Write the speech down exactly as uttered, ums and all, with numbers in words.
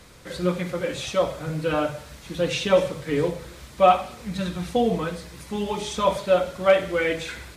So looking for a bit of shock and uh, should we say shelf appeal, but in terms of performance, forged, softer, great wedge,